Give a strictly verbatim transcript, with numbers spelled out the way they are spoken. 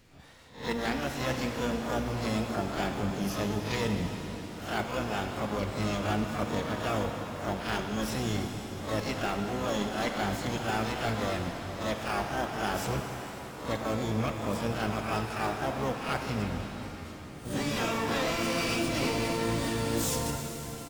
เป็นหลังรัสเซียจึงเพิ่มความรุนแรงของการโจมตีใส่ยูเครนจากเบื้องหลังขบวนแห่วันพระเผยพระเจ้าของทางเมอร์ซี่แต่ที่ตามด้วยรายการชีวิตลาวในต่างแดนและข่าวภาคล่าสุดแต่ก่อนอื่นงดขอเชิญการรับฟังข่าวภาพโลกภาคที่หนึ่ง